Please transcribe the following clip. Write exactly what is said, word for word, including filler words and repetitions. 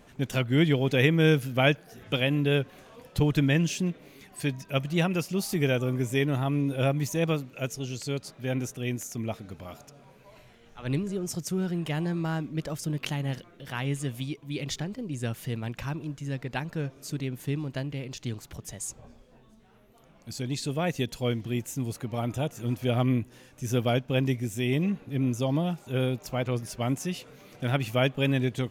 eine Tragödie, roter Himmel, Waldbrände, tote Menschen. Für, aber die haben das Lustige da drin gesehen und haben, haben mich selber als Regisseur während des Drehens zum Lachen gebracht. Aber nehmen Sie unsere Zuhörerinnen gerne mal mit auf so eine kleine Reise. Wie, wie entstand denn dieser Film? Wann kam Ihnen dieser Gedanke zu dem Film und dann der Entstehungsprozess? Ist ja nicht so weit hier, Treuenbrietzen, wo es gebrannt hat. Und wir haben diese Waldbrände gesehen im Sommer äh, zwanzig zwanzig. Dann habe ich Waldbrände in der Tür-